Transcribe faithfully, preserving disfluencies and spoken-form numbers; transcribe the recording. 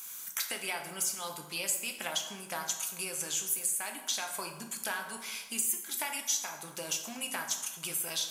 Secretariado Nacional do P S D para as Comunidades Portuguesas, José Cesário, que já foi deputado e secretário de Estado das Comunidades Portuguesas.